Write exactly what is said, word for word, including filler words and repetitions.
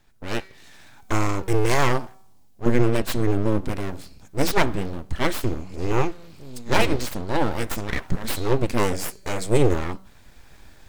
right? Um, and now we're going to let you in a little bit of, this might be a little personal, you know? Mm-hmm. Not even just a little, it's not personal because, as we know,